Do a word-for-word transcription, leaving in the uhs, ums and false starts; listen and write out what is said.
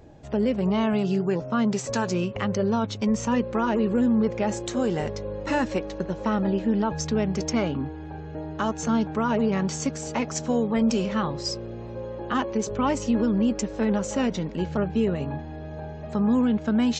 For living area you will find a study and a large inside braai room with guest toilet, perfect for the family who loves to entertain. Outside braai and six by four Wendy house. At this price you will need to phone us urgently for a viewing. For more information